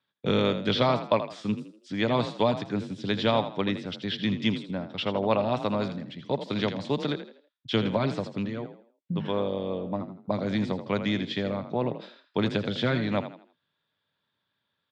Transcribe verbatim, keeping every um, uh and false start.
Uh, deja parcă sunt, erau situații când se înțelegeau cu poliția, știi, și din timp spunea că așa la ora asta noi venim. Și hop, strângeau măsuțele, ce de vale, se ascundeau după magazin sau clădiri ce era acolo, poliția trecea,